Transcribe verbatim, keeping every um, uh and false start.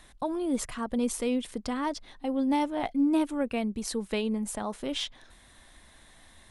Only this cabin is saved for Dad. I will never, never again be so vain and selfish.